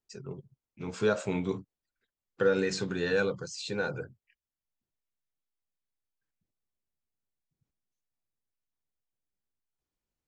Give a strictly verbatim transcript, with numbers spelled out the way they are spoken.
Eu não, não fui a fundo para ler sobre ela, para assistir nada.